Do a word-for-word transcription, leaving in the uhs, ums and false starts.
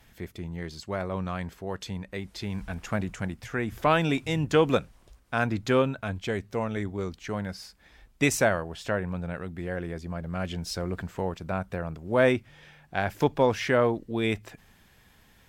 fifteen years as well, oh nine, fourteen, eighteen and twenty twenty-three. Finally in Dublin, Andy Dunn and Gerry Thornley will join us this hour. We're starting Monday Night Rugby early, as you might imagine, so looking forward to that. They're on the way. Uh, football show with